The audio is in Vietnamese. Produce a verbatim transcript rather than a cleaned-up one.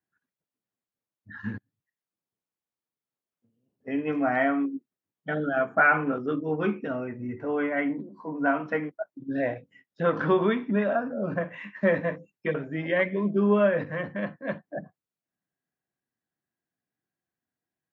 Thế nhưng mà em em là fan của Djokovic rồi thì thôi anh cũng không dám tranh luận về Djokovic nữa kiểu gì anh cũng thua